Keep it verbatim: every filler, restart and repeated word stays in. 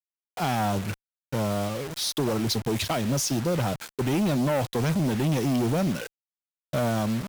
är uh, står liksom på Ukrainas sida i det här. Och det är inga NATO-vänner, det är inga E U-vänner. Um,